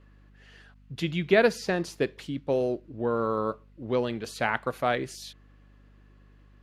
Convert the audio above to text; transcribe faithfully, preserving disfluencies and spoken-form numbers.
Did you get a sense that people were willing to sacrifice